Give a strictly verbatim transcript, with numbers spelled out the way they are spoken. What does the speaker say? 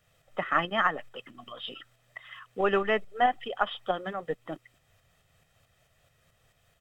تعاني على التكنولوجيا، والأولاد ما في أشطر منهم بالتكنولوجيا.